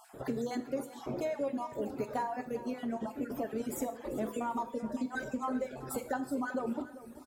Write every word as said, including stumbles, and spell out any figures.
clientes que, bueno, este, cada vez requieren un mejor servicio en forma más continua y donde se están sumando muchos